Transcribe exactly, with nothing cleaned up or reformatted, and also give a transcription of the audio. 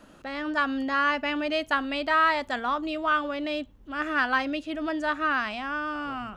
แป้งจำได้แป้งไม่ได้จำไม่ได้แต่รอบนี้วางไว้ในมหาลัยไม่คิดว่ามันจะหายอ่ะ